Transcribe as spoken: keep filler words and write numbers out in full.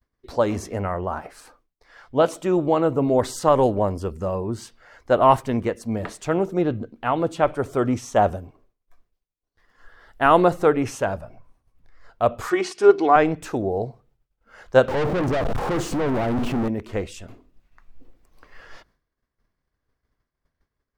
plays in our life. Let's do one of the more subtle ones of those that often gets missed. Turn with me to Alma chapter thirty-seven. Alma thirty-seven, a priesthood line tool that opens up personal line communication.